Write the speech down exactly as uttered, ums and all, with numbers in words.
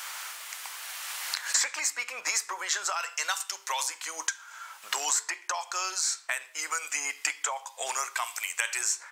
Strictly speaking, these provisions are enough to prosecute those TikTokers and even the TikTok owner company, that is